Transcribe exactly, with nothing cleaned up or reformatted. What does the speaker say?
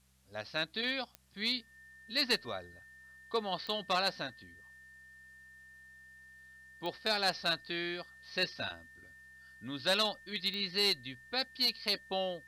la ceinture, puis les étoiles. Commençons par la ceinture. Pour faire la ceinture, c'est simple. Nous allons utiliser du papier crépon